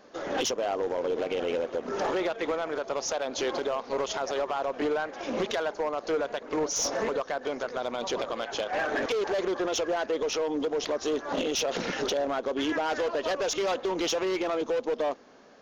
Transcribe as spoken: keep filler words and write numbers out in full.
És a beállóval vagyok legelégedettebb. A végjátékban említetted a szerencsét, hogy a Orosháza javára billent. Mi kellett volna tőletek plusz, hogy akár döntetlenre mentsétek a meccset? Két legrutinósabb játékosom, Dobos Laci és a Csermák Gabi hibázott. Egy hetes kihagytunk, és a végén, amikor ott volt a